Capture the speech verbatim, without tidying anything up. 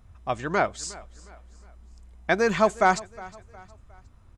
of your mouse. And then how fast